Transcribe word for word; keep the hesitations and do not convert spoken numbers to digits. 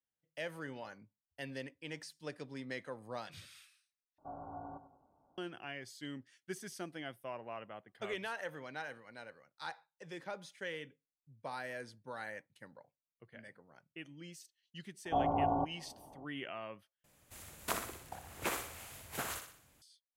everyone and then inexplicably make a run. I assume this is something I've thought a lot about the Cubs. Okay, not everyone, not everyone, not everyone. I the Cubs trade Baez, Bryant, Kimbrel. Okay, make a run. At least you could say like at least three of